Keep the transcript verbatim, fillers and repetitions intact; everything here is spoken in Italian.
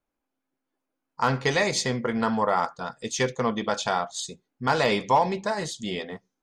Anche lei sembra innamorata e cercano di baciarsi, ma lei vomita e sviene.